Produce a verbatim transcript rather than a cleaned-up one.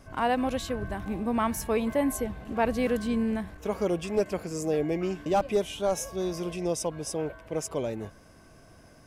Ale może się uda, bo mam swoje intencje, bardziej rodzinne. Trochę rodzinne, trochę ze znajomymi. Ja pierwszy raz z rodziny osoby są po raz kolejny.